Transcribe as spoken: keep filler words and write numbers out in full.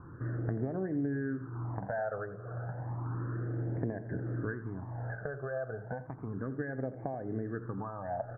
I'm going to remove the battery connector right here. I'm going to grab it as best I can. Don't grab it up high. You may rip the wire out.